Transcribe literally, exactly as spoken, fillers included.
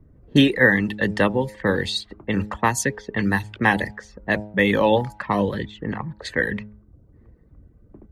He earned a double first in Classics and Mathematics at Balliol College in Oxford.